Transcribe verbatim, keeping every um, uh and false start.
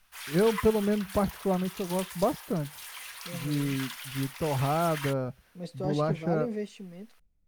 Eu, pelo menos, particularmente, eu gosto bastante uhum. de, de torrada, Mas tu bolacha... acha que vale o investimento?